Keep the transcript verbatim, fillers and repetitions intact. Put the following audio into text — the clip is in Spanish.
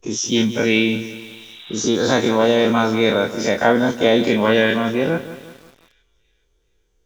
que siempre, que sí, o sea, que no vaya a haber más guerras, que se acaben las que hay, que no vaya a haber más guerras.